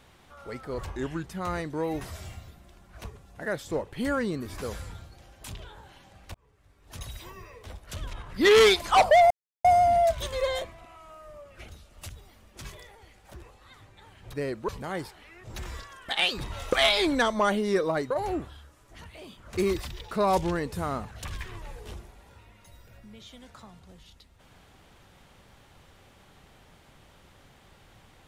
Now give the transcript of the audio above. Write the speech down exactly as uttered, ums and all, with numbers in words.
Wake up every time, bro. I gotta start parrying this stuff. Yeet! Oh! Give me that! That, bro. Nice. Bang! Bang! Not my head, like, bro. It's clobbering time. Mission accomplished.